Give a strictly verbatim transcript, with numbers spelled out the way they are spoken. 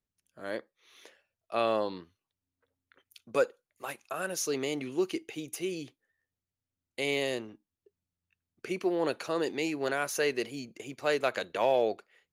All right. Um, but like honestly, man, you look at P T and people want to come at me when I say that he he played like a dog